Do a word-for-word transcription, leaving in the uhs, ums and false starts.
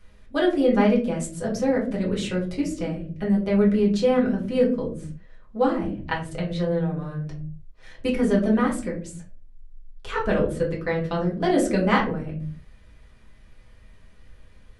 One of the invited guests observed that it was Shrove Tuesday and that there would be a jam of vehicles. Why? asked M. Gillenormand. Because of the maskers. Capital, said the grandfather. Let us go that way.